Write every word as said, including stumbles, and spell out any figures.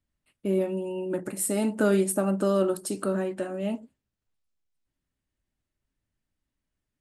Em, me presento y estaban todos los chicos ahí también.